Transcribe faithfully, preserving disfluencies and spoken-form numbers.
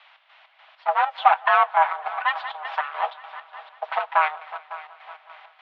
So that's your alpha on the question side. The click on